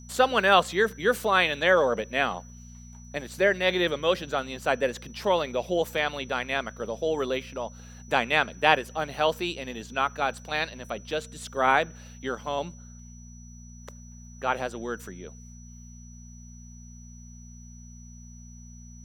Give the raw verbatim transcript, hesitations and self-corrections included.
someone else, you're, you're flying in their orbit now, and it's their negative emotions on the inside that is controlling the whole family dynamic or the whole relational dynamic. That is unhealthy, and it is not God's plan. And if I just described your home, God has a word for you.